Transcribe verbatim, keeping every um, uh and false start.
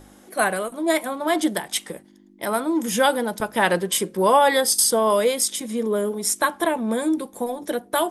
Claro, ela não é, ela não é didática. Ela não joga na tua cara do tipo, olha só, este vilão está tramando contra tal